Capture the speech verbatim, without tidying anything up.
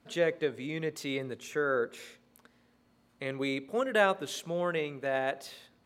Subject of unity in the church, and we pointed out this morning that